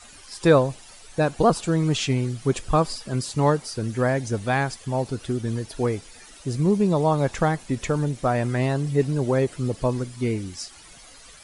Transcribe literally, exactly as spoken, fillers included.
Still, that blustering machine, which puffs and snorts and drags a vast multitude in its wake, is moving along a track determined by a man hidden away from the public gaze.